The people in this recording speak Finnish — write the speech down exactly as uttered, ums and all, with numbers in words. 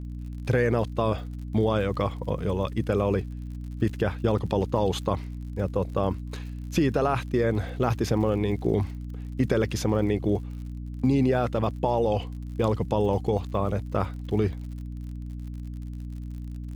treenauttaa mua, joka, jolla itsellä oli pitkä jalkapallotausta. Ja tota, siitä lähtien lähti semmoinen niin kuin, itsellekin semmoinen niin kuin niin jäätävä palo jalkapalloa kohtaan, että tuli